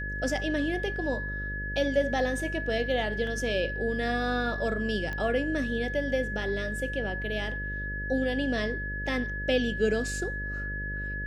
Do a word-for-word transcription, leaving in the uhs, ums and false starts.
O sea, imagínate como el desbalance que puede crear, yo no sé, una hormiga. Ahora imagínate el desbalance que va a crear un animal tan peligroso